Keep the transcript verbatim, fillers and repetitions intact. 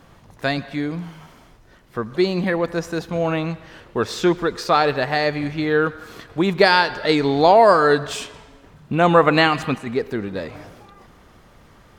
Thank you for being here with us this morning. We're super excited to have you here. We've got a large number of announcements to get through today.